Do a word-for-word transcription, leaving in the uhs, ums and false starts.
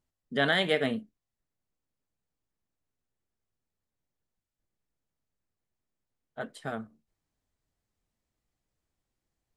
जाना है क्या कहीं? अच्छा।